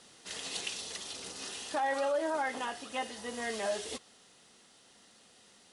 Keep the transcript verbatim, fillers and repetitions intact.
Try really hard not to get it in their nose.